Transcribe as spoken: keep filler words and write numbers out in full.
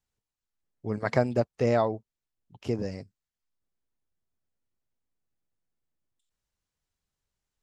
والمكان ده بتاعه كده يعني.